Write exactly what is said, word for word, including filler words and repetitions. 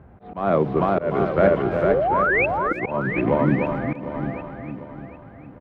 Smiles of satisfaction. Long, long, long, long.